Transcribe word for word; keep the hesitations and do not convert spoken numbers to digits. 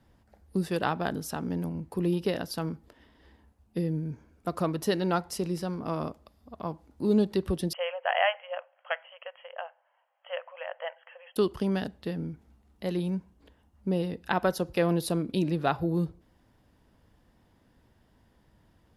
udført arbejdet sammen med nogle kollegaer, som øhm, var kompetente nok til ligesom at, at udnytte det potentiale, der er i de her praktikker til at, til at kunne lære dansk. Så vi stod primært øhm, alene med arbejdsopgaverne, som egentlig var hoved.